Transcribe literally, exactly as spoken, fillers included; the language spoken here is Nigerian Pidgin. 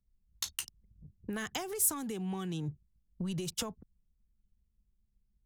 Na every Sunday morning we dey chop